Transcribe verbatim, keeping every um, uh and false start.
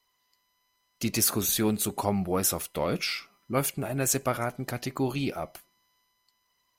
Die Diskussion zu Common Voice auf Deutsch läuft in einer separaten Kategorie ab.